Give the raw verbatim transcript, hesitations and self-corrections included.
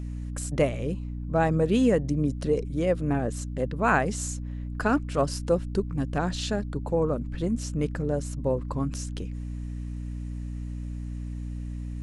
Next day, by Maria Dmitrievna's advice, Count Rostov took Natasha to call on Prince Nicholas Bolkonsky.